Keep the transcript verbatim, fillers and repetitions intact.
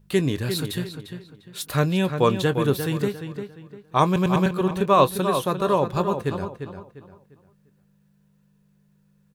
କେ ନିରାଶ ଯେ ସ୍ଥାନୀୟ ପଞ୍ଜାବୀ ରୋଷେଇରେ ଆମେ କରୁଥିବା ଅସଲି ସ୍ୱାଦର ଅଭାବ ଥିଲା।